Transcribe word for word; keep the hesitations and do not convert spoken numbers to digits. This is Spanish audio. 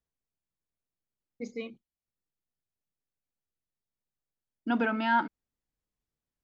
Sí, sí. No, pero me ha,